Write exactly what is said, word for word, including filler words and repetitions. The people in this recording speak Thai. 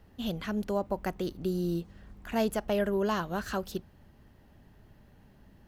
เห็นทำตัวปกติดีใครจะไปรู้ล่ะว่าเขาคิด